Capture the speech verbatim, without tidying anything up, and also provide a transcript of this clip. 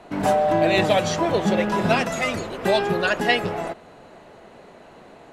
And it is on swivel, so they cannot tangle. The dogs will not tangle.